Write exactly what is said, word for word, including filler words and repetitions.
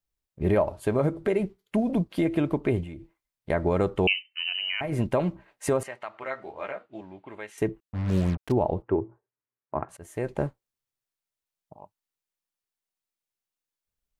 Virei, ó, você vê, eu recuperei tudo que aquilo que eu perdi. E agora eu tô mais, então, se eu acertar por agora, o lucro vai ser muito alto. Ó, sessenta. Ó.